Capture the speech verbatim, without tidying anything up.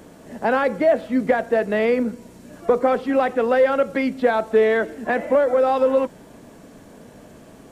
And I guess you got that name because you like to lay on a beach out there and flirt with all the little